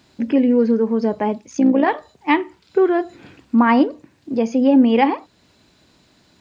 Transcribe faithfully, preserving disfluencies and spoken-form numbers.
के लिए यूज हो जाता है सिंगुलर एंड प्लूरल। माइन जैसे ये मेरा है,